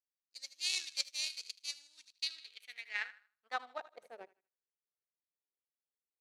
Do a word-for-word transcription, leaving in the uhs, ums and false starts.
ina heewi defeede e teemuuji keewɗi e Sénégal ngam waɗɓe sarak.